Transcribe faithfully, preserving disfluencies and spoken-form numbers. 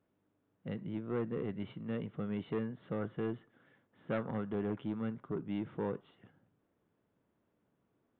and even the additional information sources, some of the document could be forged.